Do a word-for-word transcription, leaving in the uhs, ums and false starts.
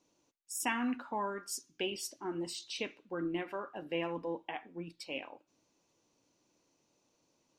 Sound cards based on this chip were never available at retail.